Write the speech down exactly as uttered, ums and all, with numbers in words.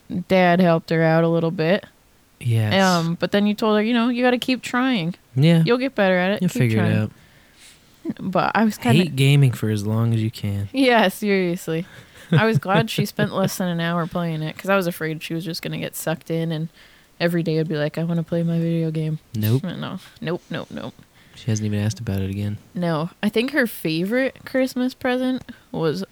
Dad helped her out a little bit. Yes. Um, but then you told her, you know, you got to keep trying. Yeah. You'll get better at it. You'll keep figure trying. it out. But I was kind of... Hate gaming for as long as you can. Yeah, seriously. I was glad she spent less than an hour playing it, because I was afraid she was just going to get sucked in, and every day I'd be like, I want to play my video game. Nope. No. Nope, nope, nope. She hasn't even asked about it again. No. I think her favorite Christmas present was